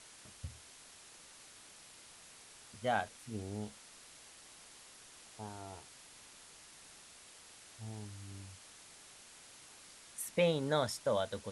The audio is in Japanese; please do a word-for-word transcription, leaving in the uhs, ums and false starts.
じゃあ次に、あうん、スペインの首都はどこ